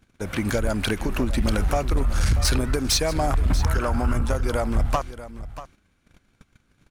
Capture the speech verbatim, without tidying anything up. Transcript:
prin care am trecut ultimele patru, să ne dăm seama că la un moment dat eram la patru.